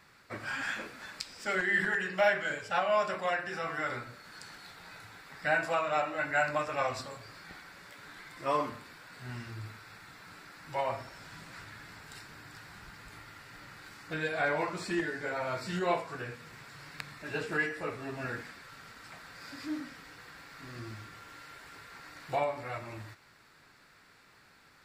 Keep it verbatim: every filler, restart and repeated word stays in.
So you should imbibe some of the qualities of your grandfather and grandmother also. No. Mm. Born. I want to see uh, see you off today. I just wait for a few minutes. mm. Born Raman.